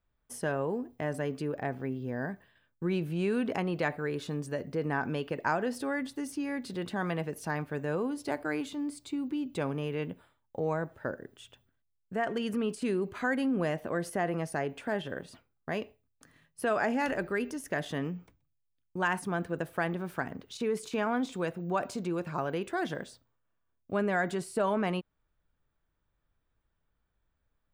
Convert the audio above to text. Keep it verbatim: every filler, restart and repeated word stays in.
So, as I do every year, reviewed any decorations that did not make it out of storage this year to determine if it's time for those decorations to be donated or purged. That leads me to parting with or setting aside treasures, right? So I had a great discussion last month with a friend of a friend. She was challenged with what to do with holiday treasures when there are just so many